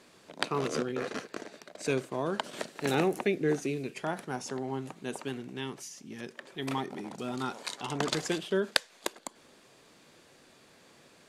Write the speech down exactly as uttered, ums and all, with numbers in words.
comments around so far. And I don't think there's even a Trackmaster one that's been announced yet. There might be, but I'm not one hundred percent sure.